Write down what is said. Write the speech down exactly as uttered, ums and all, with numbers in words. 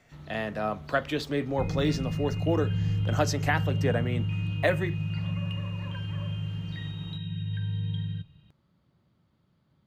And uh, Prep just made more plays in the fourth quarter than Hudson Catholic did. I mean, every